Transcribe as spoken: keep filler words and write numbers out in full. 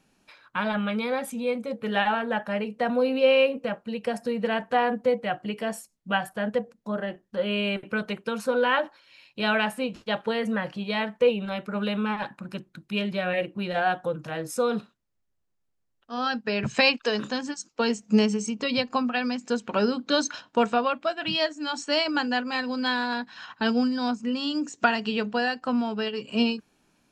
A la mañana siguiente te lavas la carita muy bien, te aplicas tu hidratante, te aplicas bastante correct- eh, protector solar y ahora sí, ya puedes maquillarte y no hay problema porque tu piel ya va a ir cuidada contra el sol. Ay, perfecto. Entonces, pues necesito ya comprarme estos productos. Por favor, ¿podrías, no sé, mandarme alguna, algunos links para que yo pueda como ver eh,